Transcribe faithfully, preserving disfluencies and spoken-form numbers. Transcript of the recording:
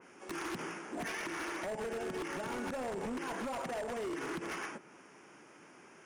Over there, Lonzo, do not drop that wave.